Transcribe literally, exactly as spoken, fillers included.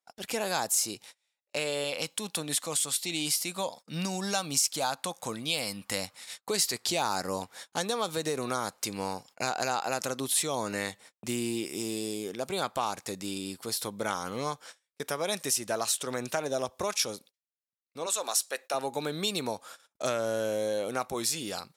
Perché ragazzi, è, è tutto un discorso stilistico, nulla mischiato col niente. Questo è chiaro. Andiamo a vedere un attimo la, la, la traduzione di eh, la prima parte di questo brano, no? Che tra parentesi dalla strumentale, dall'approccio, non lo so, ma aspettavo come minimo eh, una poesia.